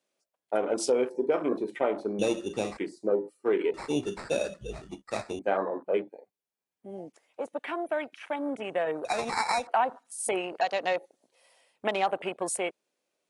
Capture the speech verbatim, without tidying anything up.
Um, and so if the government is trying to make the country smoke-free, it seems absurd that it is cracking down on vaping. Mm. It's become very trendy, though. I mean, I, I see, I don't know if many other people see it